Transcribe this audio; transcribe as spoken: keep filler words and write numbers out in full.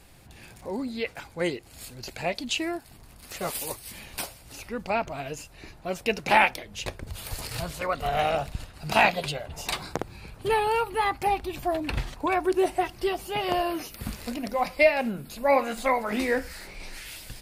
Oh yeah, wait, there's a package here? Oh, screw Popeyes. Let's get the package. Let's see what the, the package is. Love that package from whoever the heck this is. We're gonna go ahead and throw this over here.